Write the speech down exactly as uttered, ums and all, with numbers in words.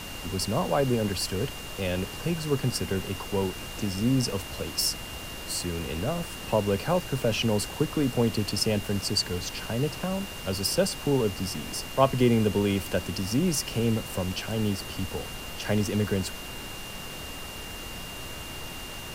It was not widely understood, and pigs were considered a, quote, disease of place. Soon enough, public health professionals quickly pointed to San Francisco's Chinatown as a cesspool of disease, propagating the belief that the disease came from Chinese people. Chinese immigrants